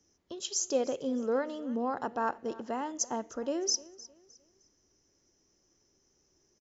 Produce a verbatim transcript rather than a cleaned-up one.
Interested in learning more about the events I produce?